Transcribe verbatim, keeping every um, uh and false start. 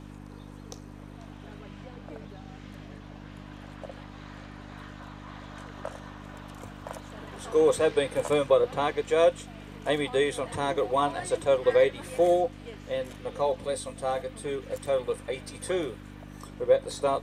Scores have been confirmed by the target judge. Amy Dees on target one has a total of eighty-four, and Nicole Pless on target two a total of eighty-two. We're about to start